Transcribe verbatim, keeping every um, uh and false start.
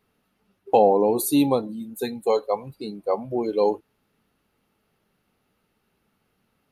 何老師問現正在錦田錦匯路